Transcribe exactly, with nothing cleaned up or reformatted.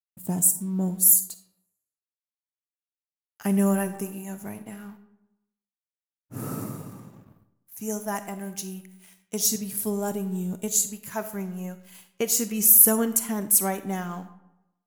confess most. I know what I'm thinking of right now. Feel that energy. It should be flooding you. It should be covering you. It should be so intense right now.